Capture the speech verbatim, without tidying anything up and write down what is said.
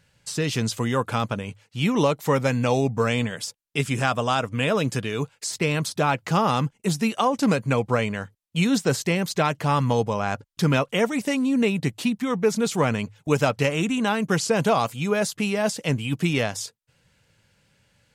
Decisions for your company, you look for the no-brainers. If you have a lot of mailing to do, Stamps dot com is the ultimate no-brainer. Use the Stamps dot com mobile app to mail everything you need to keep your business running with up to eighty-nine percent off U S P S and U P S.